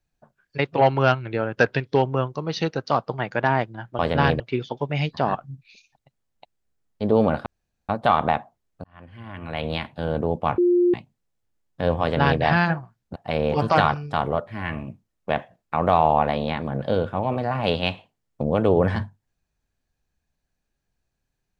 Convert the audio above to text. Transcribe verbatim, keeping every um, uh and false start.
ในตัวเมืองอย่างเดียวเลยแต่เป็นตัวเมืองก็ไม่ใช่จะจอดตรงไหนก็ได้อีกนะบางร้านพอจะมีแบบบางทีเขาก็ไม่ให้จอดให้ดูเหมือนเขาเขาจอดแบบลานห้างอะไรเงี้ยเออดูปลอดภัยเออพอจะมีแบบลานห้างไอ้ที่พอตอนจอดจอดรถห้างแบบเอาดออะไรเงี้ยเหมือนเออเขาก็ไม่ไล่แฮะผมก็ดูนะ